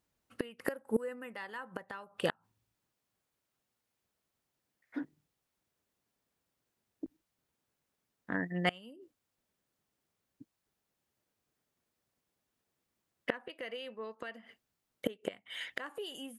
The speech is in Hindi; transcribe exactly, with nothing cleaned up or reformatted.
पीटकर कुएं में डाला, बताओ क्या? अ, नहीं। काफ़ी करीब हो पर ठीक है। काफ़ी ईज़ी